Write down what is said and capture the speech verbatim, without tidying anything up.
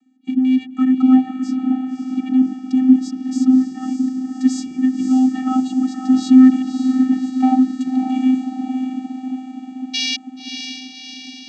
It need but a glance, even in the dimness of the summer night, to see that the old house was deserted, fallen to decay.